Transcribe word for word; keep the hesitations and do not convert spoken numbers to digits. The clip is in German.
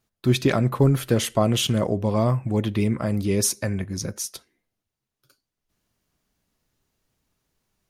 Durch die Ankunft der spanischen Eroberer wurde dem ein jähes Ende gesetzt.